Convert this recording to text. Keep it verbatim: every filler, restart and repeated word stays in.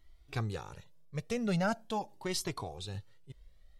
cambiare, mettendo in atto queste cose.